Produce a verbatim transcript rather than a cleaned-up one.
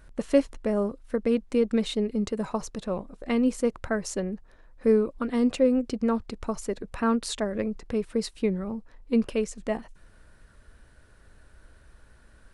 The fifth bill forbade the admission into the hospital of any sick person who, on entering, did not deposit a pound sterling to pay for his funeral in case of death.